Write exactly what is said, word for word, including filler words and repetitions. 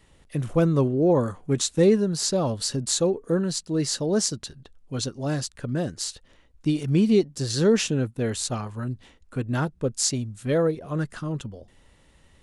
And when the war, which they themselves had so earnestly solicited, was at last commenced, the immediate desertion of their sovereign could not but seem very unaccountable.